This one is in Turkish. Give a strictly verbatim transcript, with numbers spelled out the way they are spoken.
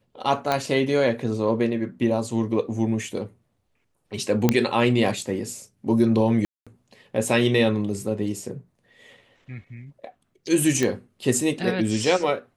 Hatta şey diyor ya kız, o beni bir- biraz vurgula- vurmuştu. İşte bugün aynı yaştayız. Bugün doğum günü. Ve sen yine yanımızda değilsin. Hı hı. Üzücü. Kesinlikle üzücü Evet. ama